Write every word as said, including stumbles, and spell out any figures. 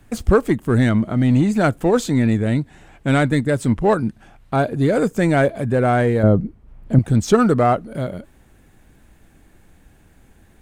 That's perfect for him. I mean, he's not forcing anything, and I think that's important. Uh, the other thing I that I uh, am concerned about, uh,